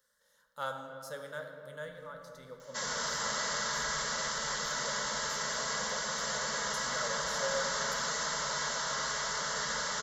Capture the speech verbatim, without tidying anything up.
Um, so we know we know you like to do your combination.